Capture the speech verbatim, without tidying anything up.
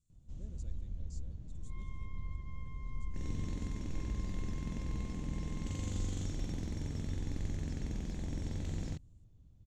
Then, as I think I said, Mister Smith came in every morning and